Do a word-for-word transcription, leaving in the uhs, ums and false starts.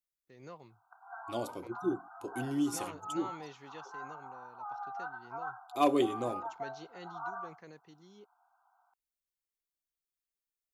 C'est énorme. Non, c'est pas beaucoup. Pour une nuit, c'est rien du tout. Non, mais je veux dire, c'est énorme, l'appart-hôtel, il est énorme. Ah ouais, il est énorme. Tu m'as dit un lit double, un canapé lit.